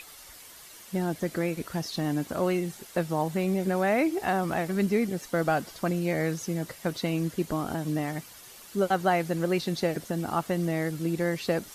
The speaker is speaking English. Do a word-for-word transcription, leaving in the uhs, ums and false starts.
Yeah, that's a great question. It's always evolving in a way. Um, I've been doing this for about twenty years, you know, coaching people on their love lives and relationships and often their leaderships